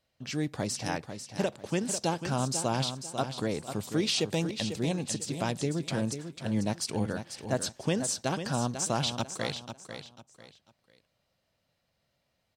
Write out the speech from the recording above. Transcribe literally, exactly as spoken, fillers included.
luxury price tag. Hit up quince.com slash upgrade for free shipping and three sixty-five day returns on your next order. That's quince.com slash upgrade.